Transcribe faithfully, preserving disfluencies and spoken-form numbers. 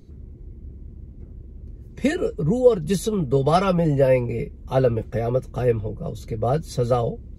फिर रूह और जिस्म दोबारा मिल जाएंगे, आलम क़यामत कायम होगा, उसके बाद सजा